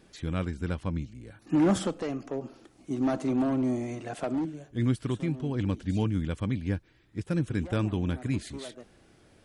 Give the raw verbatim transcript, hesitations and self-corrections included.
de la familia. En nuestro tiempo, el matrimonio y la familia. En nuestro tiempo, el matrimonio y la familia están enfrentando una crisis.